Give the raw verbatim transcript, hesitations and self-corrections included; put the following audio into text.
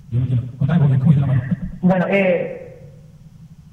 Bueno, eh...